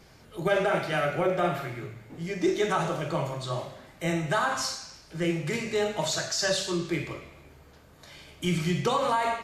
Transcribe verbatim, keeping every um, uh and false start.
Well done, Chiara. Well done for you. You did get out of the comfort zone. And that's the ingredient of successful people. If you don't like